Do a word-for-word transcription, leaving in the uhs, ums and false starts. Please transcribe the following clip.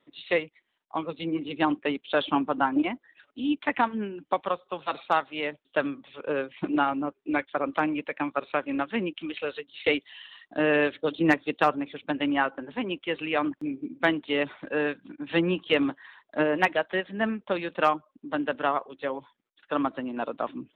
Dzisiaj o godzinie dziewiątej przeszłam badanie i czekam po prostu w Warszawie, jestem w, na, na, na kwarantannie, czekam w Warszawie na wynik i myślę, że dzisiaj w godzinach wieczornych już będę miała ten wynik. Jeżeli on będzie wynikiem negatywnym, to jutro będę brała udział w Zgromadzeniu Narodowym.